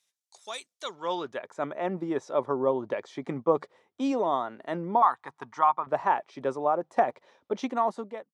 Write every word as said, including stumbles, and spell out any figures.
Quite the Rolodex. I'm envious of her Rolodex. She can book Elon and Mark at the drop of the hat. She does a lot of tech, but she can also get